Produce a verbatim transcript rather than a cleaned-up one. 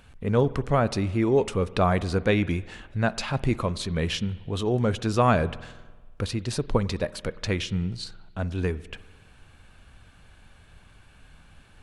In all propriety he ought to have died as a baby, and that happy consummation was almost desired, but he disappointed expectations and lived.